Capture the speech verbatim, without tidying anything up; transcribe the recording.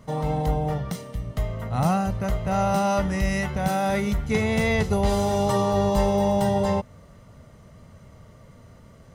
温めたいけど